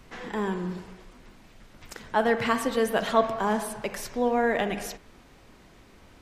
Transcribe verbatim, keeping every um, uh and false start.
Um, other passages that help us explore and explore